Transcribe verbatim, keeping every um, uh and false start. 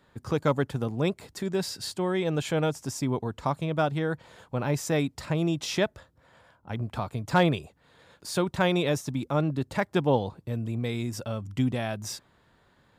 Click over to the link to this story in the show notes to see what we're talking about here. When I say tiny chip, I'm talking tiny. So tiny as to be undetectable in the maze of doodads.